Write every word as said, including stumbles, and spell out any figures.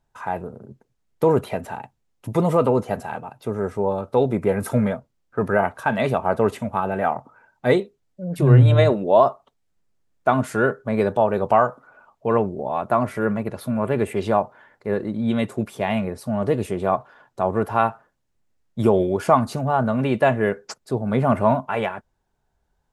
孩子都是天才，不能说都是天才吧，就是说都比别人聪明，是不是？看哪个小孩都是清华的料。哎，就是因为嗯我当时没给他报这个班儿，或者我当时没给他送到这个学校，给他因为图便宜给他送到这个学校，导致他有上清华的能力，但是最后没上成。哎呀，